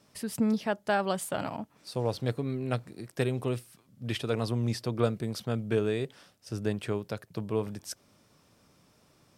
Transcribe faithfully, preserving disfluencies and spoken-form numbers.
luxusní chata v lese, no. Souhlas, jako na kterýmkoliv, když to tak nazvu místo glamping jsme byli se Zdenčou, tak to bylo vždycky